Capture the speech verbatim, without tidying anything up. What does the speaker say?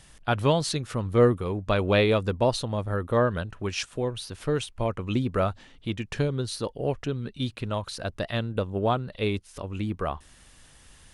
Advancing from Virgo by way of the bosom of her garment, which forms the first part of Libra, he determines the autumn equinox at the end of one-eighth of Libra.